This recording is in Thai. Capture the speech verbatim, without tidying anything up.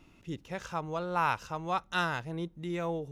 ผิดแค่คำว่าหลากคำว่าอ่าแค่นิดเดียว